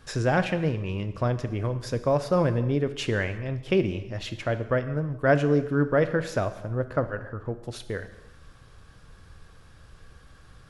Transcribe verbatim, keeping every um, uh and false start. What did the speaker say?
Missus Ash and Amy inclined to be homesick also and in need of cheering, and Katie, as she tried to brighten them, gradually grew bright herself and recovered her hopeful spirit.